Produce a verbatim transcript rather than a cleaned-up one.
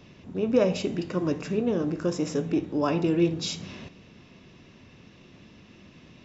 maybe I should become a trainer because it's a bit wider range